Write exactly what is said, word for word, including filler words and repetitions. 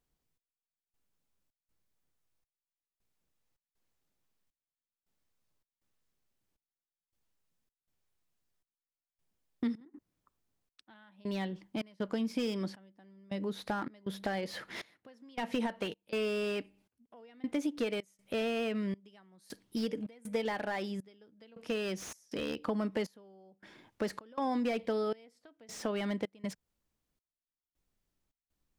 Ujú. Ah, genial, en eso coincidimos, a mí también me gusta, me gusta eso. Pues mira, fíjate, eh, obviamente si quieres, em, digamos, ir desde la raíz de lo, de lo que es, eh, cómo empezó, pues Colombia y todo esto, pues obviamente tienes